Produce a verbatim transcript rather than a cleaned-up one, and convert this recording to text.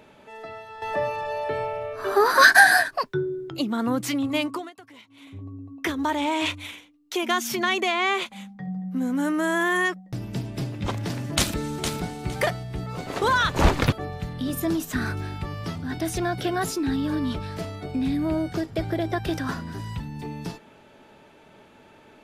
今のうちに念込めとく。頑張れ、怪我しないで。むむむかうわっ、泉さん、私が怪我しないように念を送ってくれたけど。